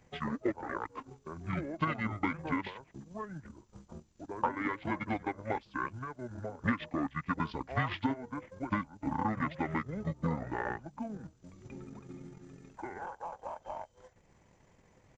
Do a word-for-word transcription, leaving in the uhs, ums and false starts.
Ty nim będziesz, ale ja źle wyglądam w masce. Nie szkodzi, kiedy zagwiżdżę, ty również na mego guna.